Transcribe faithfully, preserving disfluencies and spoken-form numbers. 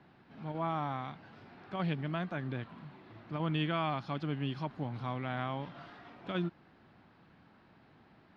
เพราะว่าก็เห็นกันมาตั้งแต่เด็กแล้ววันนี้ก็เขาจะไปมีครอบครัวของเขาแล้วก็